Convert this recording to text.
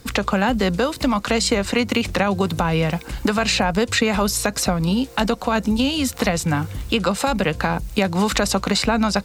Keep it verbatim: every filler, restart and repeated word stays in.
czekolady był w tym okresie Friedrich Traugott Bayer. Do Warszawy przyjechał z Saksonii, a dokładniej z Drezna. Jego fabryka, jak wówczas określano